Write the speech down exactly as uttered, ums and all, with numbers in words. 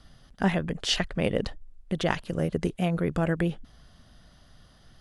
I have been checkmated, ejaculated the angry Butterby.